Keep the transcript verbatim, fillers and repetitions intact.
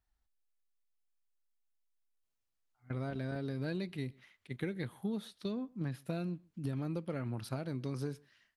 A ver, dale, dale, dale, que, que creo que justo me están llamando para almorzar, entonces